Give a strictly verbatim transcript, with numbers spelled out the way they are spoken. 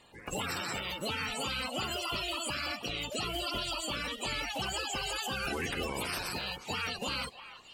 Wake up.